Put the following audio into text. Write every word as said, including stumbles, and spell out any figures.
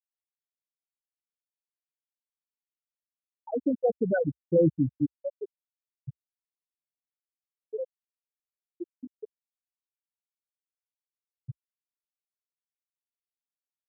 I think that's about as close as we